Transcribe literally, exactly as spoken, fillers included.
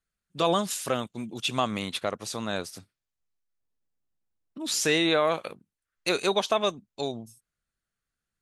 Do Alan Franco, ultimamente, cara, pra ser honesto. Não sei, eu, eu, eu gostava. Ou,